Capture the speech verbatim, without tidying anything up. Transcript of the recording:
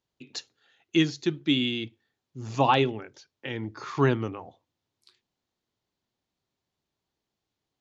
is to be violent and criminal.